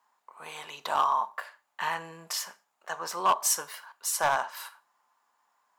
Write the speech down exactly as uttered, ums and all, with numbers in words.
really dark, and there was lots of surf.